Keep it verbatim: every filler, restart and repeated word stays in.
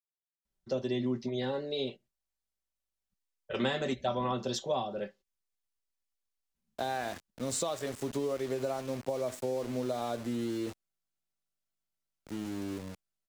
degli ultimi anni, per me meritavano altre squadre. Eh, non so se in futuro rivedranno un po' la formula di, di